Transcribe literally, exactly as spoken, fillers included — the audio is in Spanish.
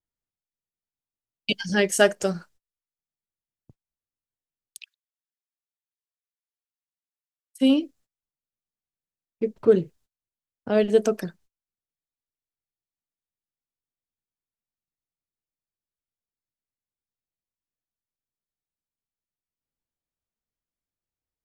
Ajá, exacto. Sí, qué cool. A ver, te toca.